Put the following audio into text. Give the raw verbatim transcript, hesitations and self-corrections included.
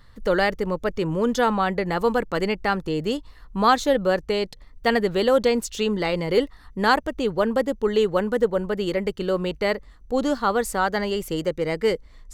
தொள்ளாயிரத்தி முப்பத்தி மூன்றாம் ஆண்டு நவம்பர் பதினெட்டாம் தேதி மார்ஷல் பெர்த்தேட் தனது வெலோடைன் ஸ்ட்ரீம்லைனரில் நாற்பத்தி ஒன்பது புள்ளி ஒன்பது ஒன்பது இரண்டு கிலோமீட்டர் புது ஹவர் சாதனையை செய்த பிறகு,